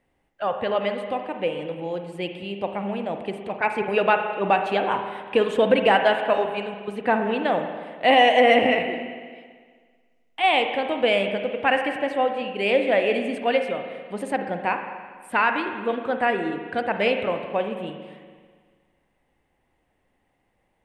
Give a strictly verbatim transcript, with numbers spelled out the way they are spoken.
Ó, pelo menos toca bem. Eu não vou dizer que toca ruim, não. Porque se tocasse ruim, eu, ba- eu batia lá. Porque eu não sou obrigada a ficar ouvindo música ruim, não. É, é, é, cantam bem, cantam bem. Parece que esse pessoal de igreja, eles escolhem assim, ó. Você sabe cantar? Sabe? Vamos cantar aí. Canta bem? Pronto, pode vir.